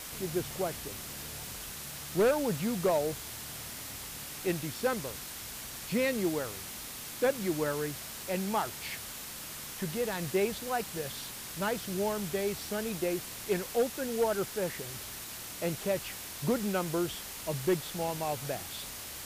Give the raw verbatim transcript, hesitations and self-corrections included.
This question. Where would you go in December, January, February, and March to get on days like this, nice warm days, sunny days, in open water fishing and catch good numbers of big smallmouth bass?